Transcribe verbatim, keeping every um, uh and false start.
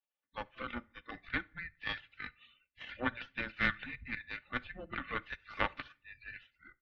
абсолютно конкретные действия. Сегодняшнее заявление необходимо превратить в завтрашние действия.